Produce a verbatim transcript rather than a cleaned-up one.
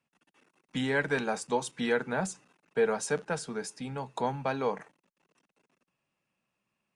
Pierde las dos piernas, pero acepta su destino con valor.